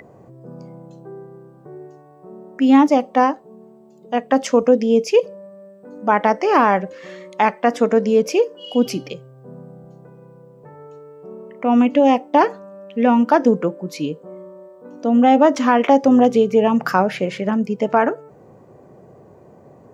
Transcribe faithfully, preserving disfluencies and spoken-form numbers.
পেঁয়াজ একটা একটা ছোট দিয়েছি বাটাতে আর একটা ছোট দিয়েছি কুচিতে। টমেটো একটা, লঙ্কা দুটো কুচিয়ে। তোমরা এবার ঝালটা তোমরা যে যেরাম খাও সে সেরাম দিতে পারো।